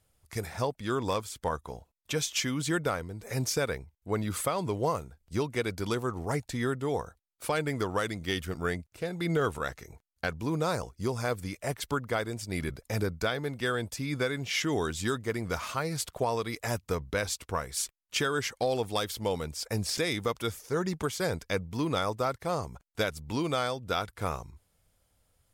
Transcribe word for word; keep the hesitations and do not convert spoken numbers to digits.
can help your love sparkle. Just choose your diamond and setting. When you've found the one, you'll get it delivered right to your door. Finding the right engagement ring can be nerve-wracking. At Blue Nile, you'll have the expert guidance needed and a diamond guarantee that ensures you're getting the highest quality at the best price. Cherish all of life's moments and save up to thirty percent at Blue Nile dot com. That's Blue Nile dot com.